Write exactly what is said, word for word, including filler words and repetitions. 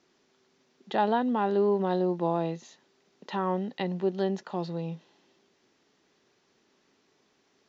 Jalan Malu Malu Boys' Town and Woodlands Causeway